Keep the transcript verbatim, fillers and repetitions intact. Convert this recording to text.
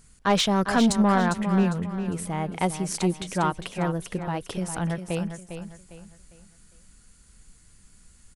"I shall come tomorrow afternoon," he said, as he stooped to drop a careless goodbye kiss on her face.